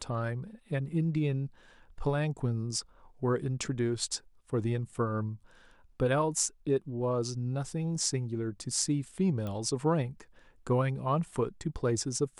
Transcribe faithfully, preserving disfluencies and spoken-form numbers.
time, and Indian palanquins were introduced for the infirm, but else it was nothing singular to see females of rank going on foot to places of